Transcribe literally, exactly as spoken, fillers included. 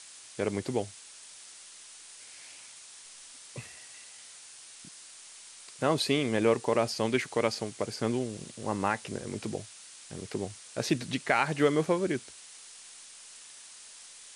Era muito bom. Não, sim, melhora o coração, deixa o coração parecendo um- uma máquina. É muito bom. É muito bom. Assim, de cardio é meu favorito.